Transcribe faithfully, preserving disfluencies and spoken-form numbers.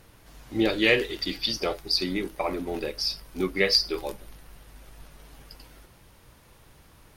Myriel était fils d'un conseiller au parlement d'Aix, noblesse de robe.